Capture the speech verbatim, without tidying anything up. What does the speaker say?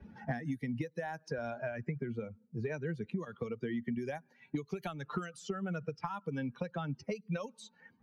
Uh, you can get that. Uh, I think there's a, yeah, there's a Q R code up there. You can do that. You'll click on the current sermon at the top and then click on Take Notes.